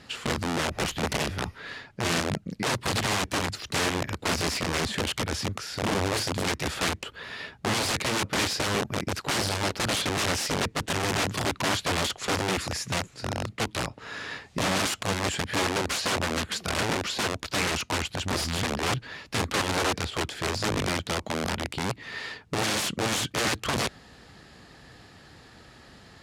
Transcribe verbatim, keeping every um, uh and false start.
Se for de mau gosto horrível. Uh, ele poderia ter ido votar a quase em silêncio, acho que era assim que se, se deveria ter feito. Mas aquela aparição e de coisas voltar a chamar assim a paternidade de Rui Costa, eu acho que foi uma infelicidade uh, total. Eu acho que o Luís Filipe não percebe onde é que está, não percebe o que tem às costas para se defender, tem todo o direito à sua defesa, ninguém está a acomodar aqui, mas, mas é tudo.